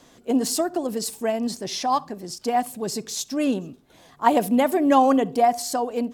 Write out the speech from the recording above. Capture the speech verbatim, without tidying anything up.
In the circle of his friends, the shock of his death was extreme. I have never known a death so in